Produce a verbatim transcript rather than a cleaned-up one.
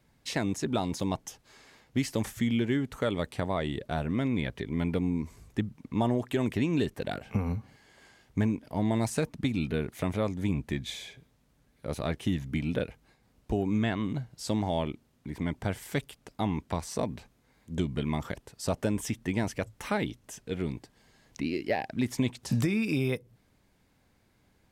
känns ibland som att visst, de fyller ut själva kavajärmen ner till, men de, det, man åker omkring lite där. Mm. Men om man har sett bilder, framförallt vintage, alltså arkivbilder, på män som har liksom en perfekt anpassad dubbelmanschett, så att den sitter ganska tight runt. Det är jävligt snyggt. Det är